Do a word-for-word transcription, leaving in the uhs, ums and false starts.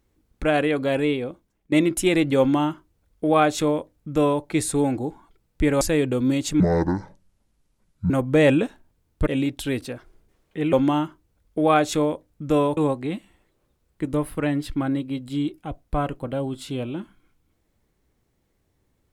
prariyo gariyo, ne nitiere joma wacho dho Kisungu piero oseyudo mich mar Nobel e literature. Iloma wacho dho gi gi dho French manigi ji apar kod auchiel.